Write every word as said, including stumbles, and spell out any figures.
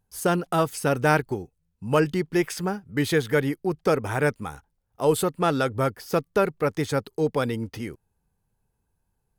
सन of सरदारको मल्टिप्लेक्समा, विशेष गरी उत्तर भारतमा, औसतमा लगभग सत्तर प्रतिसत ओपनिङ थियो।